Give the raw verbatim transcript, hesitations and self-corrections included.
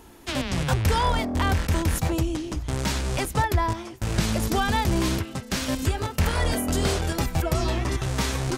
I'm going at full speed. It's my life, it's what I need. Yeah, my foot is to the floor.